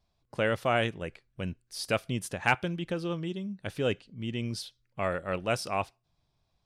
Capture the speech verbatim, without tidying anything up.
clarify like when stuff needs to happen because of a meeting. I feel like meetings are, are less off